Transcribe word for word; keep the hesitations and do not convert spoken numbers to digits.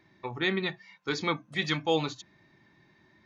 времени. То есть мы видим полностью